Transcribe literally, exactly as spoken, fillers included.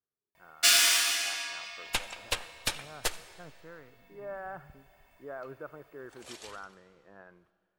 Uh, out for a second. Yeah, it's kind of scary. Yeah, yeah, it was definitely scary for the people around me, and